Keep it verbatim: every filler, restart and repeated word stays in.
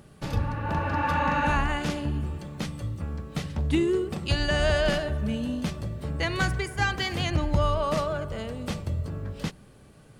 Do you love me? There must be something in the water.